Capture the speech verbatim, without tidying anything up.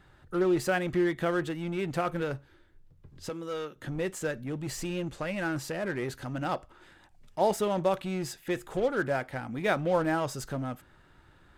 early signing period coverage that you need and talking to some of the commits that you'll be seeing playing on Saturdays coming up. Also on Bucky's fifth quarter dot com, we got more analysis coming up.